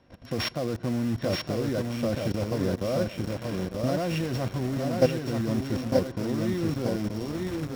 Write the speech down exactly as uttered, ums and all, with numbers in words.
To stałe komunikator, jak trzeba się zachowywać. Na razie zachowujemy sterujący spokój.